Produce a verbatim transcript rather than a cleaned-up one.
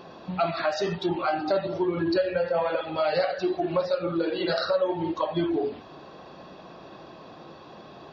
أم حسبتم أن تدخلوا الجنة ولما يأتكم مثل الذين خلوا من قبلكم